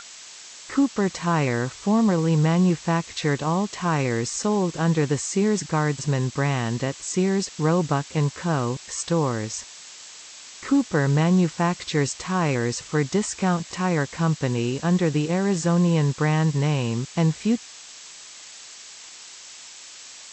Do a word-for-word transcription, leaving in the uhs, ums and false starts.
Cooper Tire formerly manufactured all tires sold under the Sears Guardsman brand at Sears, Roebuck and Co. stores. Cooper manufactures tires for Discount Tire Company under the Arizonian brand name, and few